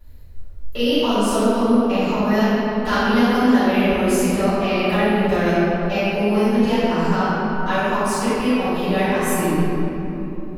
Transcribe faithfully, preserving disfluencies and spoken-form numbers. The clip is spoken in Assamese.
এই অঞ্চলসমূহ এসময়ত তামিলাকম নামেৰে পৰিচিত এলেকাৰ ভিতৰত এক উমৈহতীয়া ভাষা আৰু সংস্কৃতিৰ অংশীদাৰ আছিল।